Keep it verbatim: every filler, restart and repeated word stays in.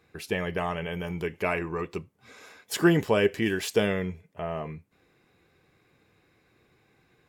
Stanley Donen, and then the guy who wrote the screenplay, Peter Stone. Um,